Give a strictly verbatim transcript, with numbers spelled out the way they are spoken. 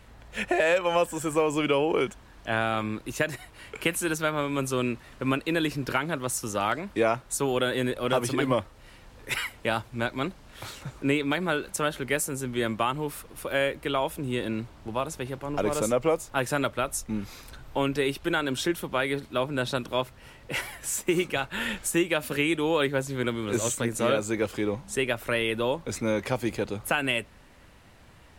Hä, warum hast du das jetzt aber so wiederholt? Ähm, ich hatte, kennst du das manchmal, wenn man so einen, wenn man innerlichen Drang hat, was zu sagen? Ja. So, oder, oder hab ich Beispiel, immer. Ja, merkt man. Nee, manchmal, zum Beispiel gestern sind wir am Bahnhof äh, gelaufen, hier in, wo war das, welcher Bahnhof Alexanderplatz? war das? Alexanderplatz. Hm. Und äh, ich bin an einem Schild vorbeigelaufen, da stand drauf Sega, Segafredo, ich weiß nicht genau, wie man das ist, aussprechen soll. Ja, Segafredo. Segafredo. Ist eine Kaffeekette. Zanet.